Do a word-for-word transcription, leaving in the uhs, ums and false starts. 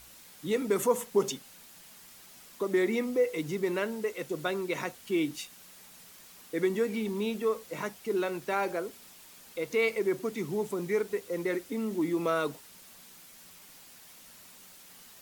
yimɓe fof poti ko ɓe rimɓe e jibinande e to bange hakkeji eɓe jogii miijo e hakkillantagal e te eɓe poti huufondirde e nder ɓingu yumaagu